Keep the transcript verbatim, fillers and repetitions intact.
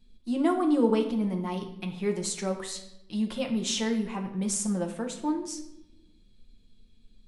You know when you awaken in the night and hear the strokes, you can't be sure you haven't missed some of the first ones?